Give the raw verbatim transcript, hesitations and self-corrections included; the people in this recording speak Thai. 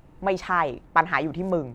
ไม่ใช่ปัญหาอยู่ที่มึง